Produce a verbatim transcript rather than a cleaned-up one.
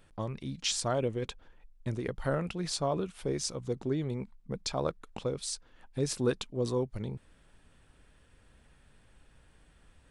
on each side of it, in the apparently solid face of the gleaming metallic cliffs, a slit was opening.